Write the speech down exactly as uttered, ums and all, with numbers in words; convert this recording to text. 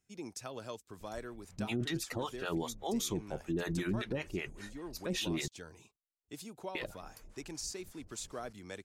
Leading telehealth provider with doctors culture was also popular during the decade, especially in If you qualify, yeah. they can safely prescribe you medication.